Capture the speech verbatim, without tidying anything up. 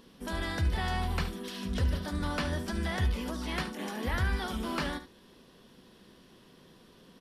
Yo tratando de defenderte, sigo siempre hablando pura.